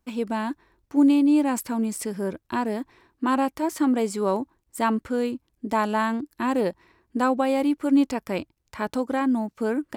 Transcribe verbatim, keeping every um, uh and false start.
साहेबआ पुणेनि राजथावनि सोहोर आरो माराठा साम्रायजोआव जाम्फै, दालां आरो दावबायारिफोरनि थाखाय थाथ'ग्रा न'फोर गायसनदोंमोन।